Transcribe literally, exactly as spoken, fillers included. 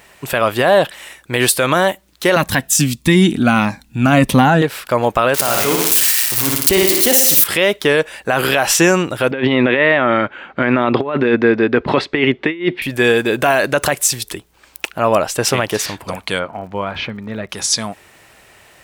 ferroviaire, mais justement, quelle attractivité la nightlife, comme on parlait tantôt, qu'est-ce qui ferait que la rue Racine redeviendrait un, un endroit de, de, de, de prospérité puis de, de, d'attractivité? Alors voilà, c'était ça okay. ma question pour Donc, euh, on va acheminer la question